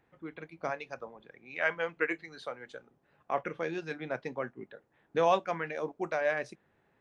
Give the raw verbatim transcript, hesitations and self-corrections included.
Twitter की कहानी खत्म हो जाएगी। I am predicting this on your channel. After five years there will be nothing called Twitter. They all come and और कुछ आया ऐसी